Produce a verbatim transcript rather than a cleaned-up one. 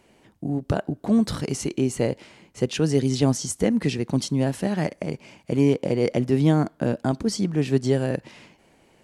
ou, pas, ou contre. Et, c'est, et c'est, cette chose érigée en système que je vais continuer à faire, elle, elle, elle, est, elle, elle devient euh, impossible, je veux dire. Euh,